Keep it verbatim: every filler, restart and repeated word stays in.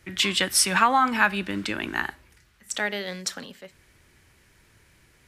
Jiu-jitsu. How long have you been doing that? It started in twenty fifteen.